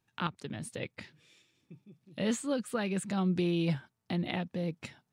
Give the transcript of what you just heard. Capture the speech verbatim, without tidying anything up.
optimistic. This looks like it's going to be an epic